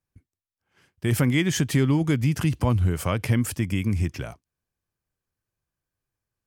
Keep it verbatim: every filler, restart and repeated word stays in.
Der evangelische Theologe Dietrich Bonhoeffer kämpfte gegen Hitler.